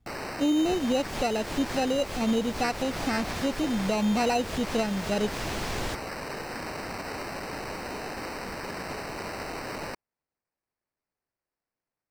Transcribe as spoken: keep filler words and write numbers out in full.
उनले यस चलचित्रले अमेरिकाको सांस्कृतिक द्वन्द्वलाई चित्रण गरेको छ।